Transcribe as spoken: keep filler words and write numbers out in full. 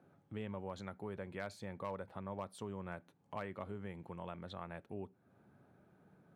Viime vuosina kuitenkin Ässien kaudethan ovat sujuneet aika hyvin, kun olemme saaneet uutta